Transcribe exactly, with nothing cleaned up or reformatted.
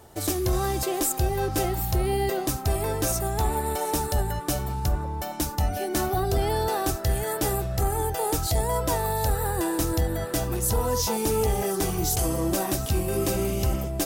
De noites que eu prefiro pensar que não valeu a pena tanto te amar. Mas hoje eu estou aqui